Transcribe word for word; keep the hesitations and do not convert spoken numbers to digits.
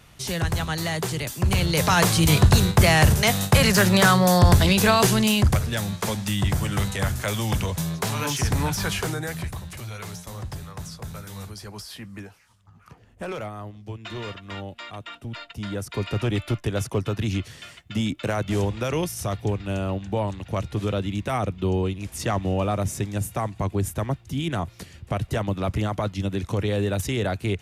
Ce lo andiamo a leggere nelle pagine interne e ritorniamo ai microfoni. Parliamo un po' di quello che è accaduto. Non si, non si accende neanche il computer questa mattina, non so bene come sia possibile. E allora un buongiorno a tutti gli ascoltatori e tutte le ascoltatrici di Radio Onda Rossa. Con un buon quarto d'ora di ritardo iniziamo la rassegna stampa questa mattina. Partiamo dalla prima pagina del Corriere della Sera, che